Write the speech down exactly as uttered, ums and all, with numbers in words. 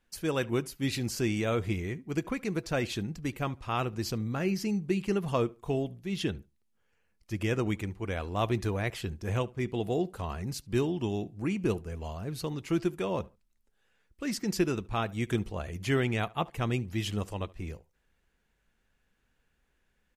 Phil Edwards, Vision C E O here, with a quick invitation to become part of this amazing beacon of hope called Vision. Together we can put our love into action to help people of all kinds build or rebuild their lives on the truth of God. Please consider the part you can play during our upcoming Vision-a-thon appeal.